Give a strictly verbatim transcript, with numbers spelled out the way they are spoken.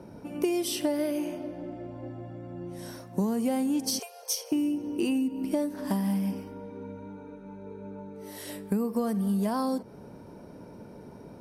滴水，我愿意倾起一片海。如果你要